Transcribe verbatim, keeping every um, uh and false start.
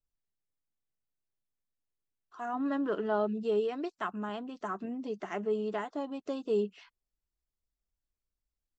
Không, em lựa lờm gì, em biết tập mà em đi tập thì tại vì đã thuê pê tê thì